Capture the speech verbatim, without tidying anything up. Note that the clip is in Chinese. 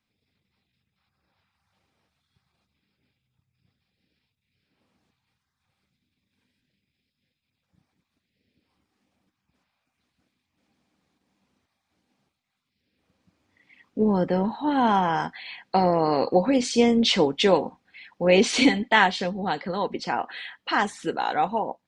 我的话，呃，我会先求救，我会先大声呼喊，可能我比较怕死吧，然后